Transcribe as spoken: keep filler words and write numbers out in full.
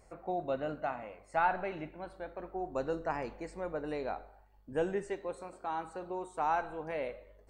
को बदलता है। सार भाई लिटमस पेपर को बदलता है, किस में बदलेगा? जल्दी से क्वेश्चंस का आंसर दो। सार जो है